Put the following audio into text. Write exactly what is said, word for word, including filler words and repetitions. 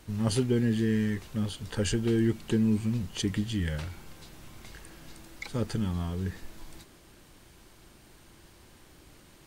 Nasıl dönecek? Nasıl? Taşıdığı yükten uzun, çekici ya. Satın al abi.